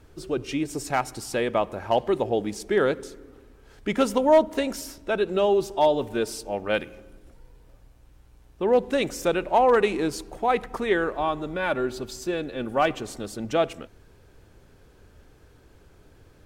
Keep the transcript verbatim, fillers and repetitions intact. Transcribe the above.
This is what Jesus has to say about the Helper, the Holy Spirit, because the world thinks that it knows all of this already. The world thinks that it already is quite clear on the matters of sin and righteousness and judgment.